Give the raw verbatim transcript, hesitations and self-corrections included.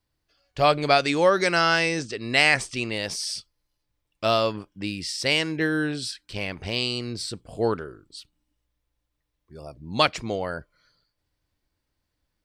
talking about the organized nastiness of the Sanders campaign supporters. We'll have much more